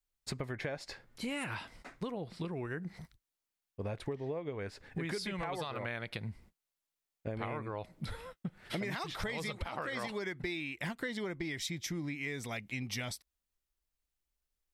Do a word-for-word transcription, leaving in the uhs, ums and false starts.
Tip of her chest? Yeah. Little, little weird. Well, that's where the logo is. It we could assume be it was on Girl. A mannequin. I Power mean, Girl. I mean, how crazy? How crazy girl. would it be? How crazy would it be if she truly is like in just